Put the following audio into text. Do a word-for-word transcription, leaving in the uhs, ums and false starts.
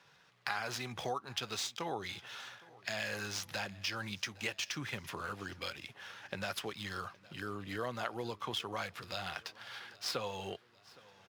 as important to the story as that journey to get to him for everybody. And that's what you're you're you're on that roller coaster ride for that. So